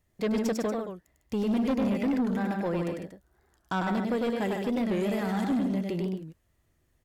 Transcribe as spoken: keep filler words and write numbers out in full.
രമിച്ചപ്പോൾ ടീമിന്റെ നെടും തൂണാണ് പോയത്. അവനെപ്പോലെ കളിക്കുന്ന വേറെ ആരുമില്ല ടീം.